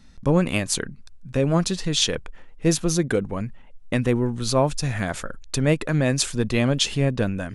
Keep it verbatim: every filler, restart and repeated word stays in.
Bowen answered. They wanted his ship, his was a good one, and they were resolved to have her, to make amends for the damage he had done them.